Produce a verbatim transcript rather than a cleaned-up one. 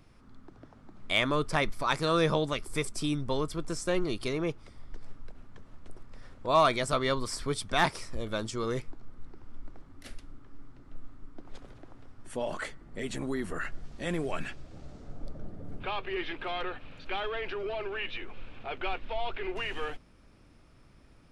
Ammo type. I can only hold like fifteen bullets with this thing. Are you kidding me? Well, I guess I'll be able to switch back eventually. Falk, Agent Weaver, anyone? Copy, Agent Carter. Sky Ranger one reads you. I've got Falk and Weaver.